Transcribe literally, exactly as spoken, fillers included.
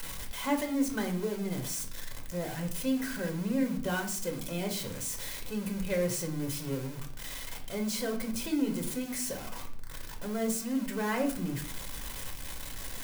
Heaven is my witness that I think her mere dust and ashes in comparison with you, and shall continue to think so, unless you drive me